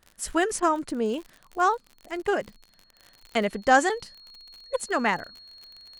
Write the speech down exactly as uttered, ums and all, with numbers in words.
swims home to me, well and good. And if it doesn't, it's no matter.